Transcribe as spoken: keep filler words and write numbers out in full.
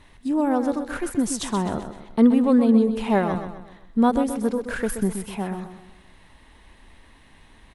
You are a little Christmas child, and we will name you Carol, Mother's little Christmas Carol.